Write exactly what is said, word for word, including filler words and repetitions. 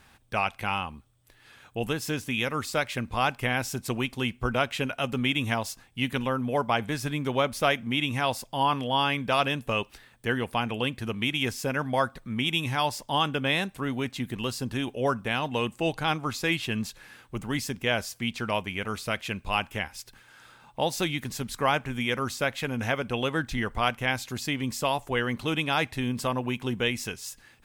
dot com. Well, this is the Intersection Podcast. It's a weekly production of the Meeting House. You can learn more by visiting the website meeting house online dot info. There you'll find a link to the Media Center marked Meeting House On Demand, through which you can listen to or download full conversations with recent guests featured on the Intersection Podcast. Also, you can subscribe to the Intersection and have it delivered to your podcast receiving software, including iTunes, on a weekly basis.